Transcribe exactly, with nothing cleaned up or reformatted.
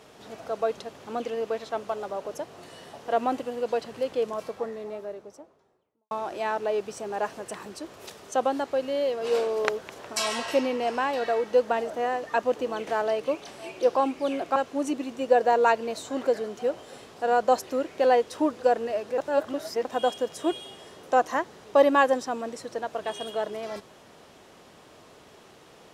परिषदको बैठक मन्त्री परिषदको बैठक सम्पन्न भएको छ र मन्त्री परिषदको बैठकले केही महत्त्वपूर्ण निर्णय गरेको छ। म यहाँहरुलाई यो विषयमा राख्न चाहन्छु। सबभन्दा पहिले यो मुख्य निर्णयमा एउटा उद्योग वाणिज्य तथा आपूर्ति मन्त्रालयको यो कम्पनी पुँजी वृद्धि गर्दा लाग्ने शुल्क जुन थियो र दस्तुर त्यसलाई छुट गर्ने तथा दस्तुर छुट तथा परिमार्जन सम्बन्धी सूचना प्रकाशन गर्ने